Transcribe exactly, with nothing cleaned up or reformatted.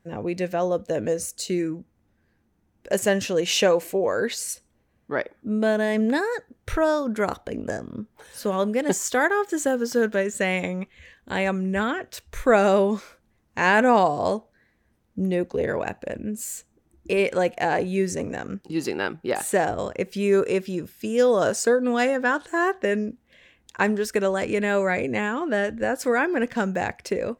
Now we develop them as to essentially show force. Right. But I'm not pro dropping them. So I'm going to start off this episode by saying I am not pro at all nuclear weapons. It like uh using them. Using them, yeah. So if you if you feel a certain way about that, then I'm just going to let you know right now that that's where I'm going to come back to.